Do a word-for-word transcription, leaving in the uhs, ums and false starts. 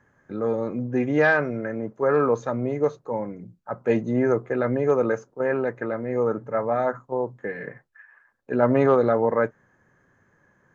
Lo dirían en mi pueblo los amigos con apellido, que el amigo de la escuela, que el amigo del trabajo, que el amigo de la borrachera.